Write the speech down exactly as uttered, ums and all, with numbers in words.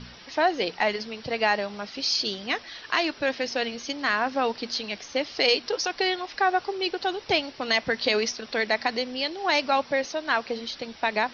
fazer. Aí eles me entregaram uma fichinha, aí o professor ensinava o que tinha que ser feito, só que ele não ficava comigo todo o tempo, né? Porque o instrutor da academia não é igual o personal, que a gente tem que pagar